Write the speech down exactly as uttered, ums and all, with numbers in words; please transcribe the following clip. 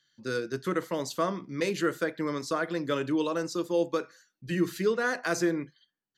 the, the Tour de France Femmes, major effect in women's cycling, going to do a lot and so forth. But do you feel that? As in,